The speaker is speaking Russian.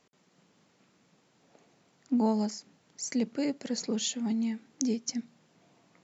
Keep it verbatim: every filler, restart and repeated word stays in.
голос слепые прослушивания дети